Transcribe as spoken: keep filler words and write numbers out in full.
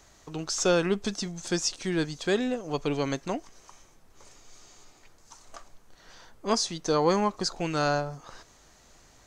Donc ça, le petit fascicule habituel, on va pas le voir maintenant. Ensuite, alors voyons voir qu'est-ce qu'on a.